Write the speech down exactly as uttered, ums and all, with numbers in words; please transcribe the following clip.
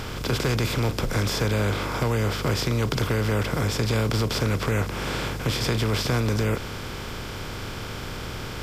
This lady came up and said, uh, how are you? I seen you up at the graveyard. I said, yeah, I was up saying a prayer. And she said, you were standing there